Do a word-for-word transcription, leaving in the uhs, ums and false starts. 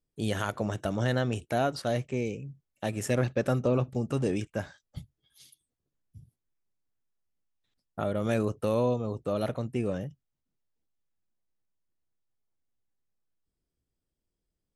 Y ajá, como estamos en amistad, sabes que aquí se respetan todos los puntos de vista. Ahora me gustó, me gustó hablar contigo, ¿eh?